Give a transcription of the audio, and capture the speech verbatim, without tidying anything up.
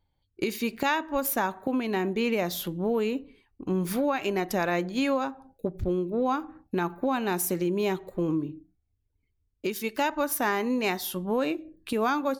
Ifikapo saa kumi na mbili asubuhi, mvua inatarajiwa kupungua na kuwa na asilimia kumi. Ifikapo saa nne asubuhi, kiwango